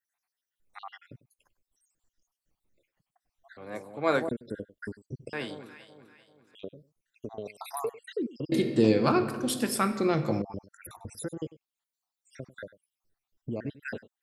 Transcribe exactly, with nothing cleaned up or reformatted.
ね、ここまで来ると、はい。切ってワークとしてちゃんとなんかもう、普通にやりたい。